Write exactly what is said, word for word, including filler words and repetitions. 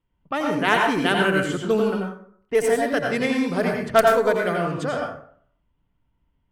तपाईं राति राम्ररी सुत्नुहुन्न, त्यसैले त दिनैभरि झर्को गरिरहनुहुन्छ।